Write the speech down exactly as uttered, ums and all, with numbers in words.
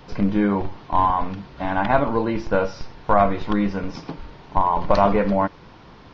can do, um, and I haven't released this for obvious reasons, um, but I'll get more